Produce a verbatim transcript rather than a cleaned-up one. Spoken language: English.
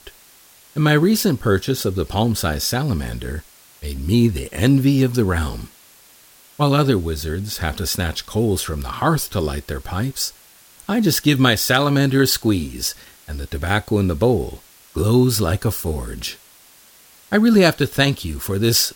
and my recent purchase of the palm-sized salamander made me the envy of the realm. While other wizards have to snatch coals from the hearth to light their pipes, I just give my salamander a squeeze, and the tobacco in the bowl glows like a forge. I really have to thank you for this